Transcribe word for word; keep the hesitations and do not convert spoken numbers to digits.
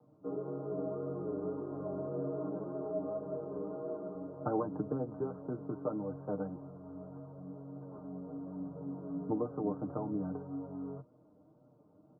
I went to bed just as the sun was setting. Melissa wasn't home yet.